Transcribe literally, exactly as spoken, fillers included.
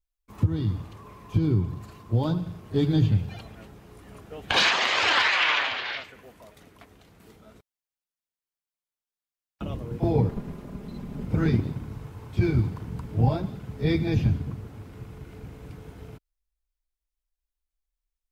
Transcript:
Three, two, one, ignition. Four, three, two, one, ignition.